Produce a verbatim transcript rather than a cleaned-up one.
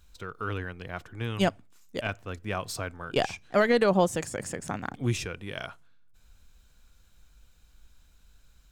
or earlier in the afternoon. Yep. Yep. At like the outside merch. Yeah. And we're gonna do a whole six six six on that. We should, yeah.